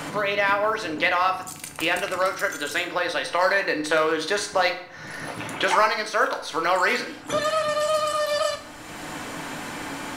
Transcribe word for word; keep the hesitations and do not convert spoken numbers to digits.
for eight hours and get off at the end of the road trip at the same place I started, and so it was just like, just running in circles for no reason.